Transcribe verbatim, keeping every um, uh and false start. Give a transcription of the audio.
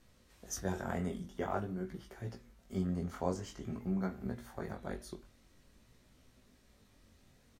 Es wäre eine ideale Möglichkeit, ihnen den vorsichtigen Umgang mit Feuer beizubringen.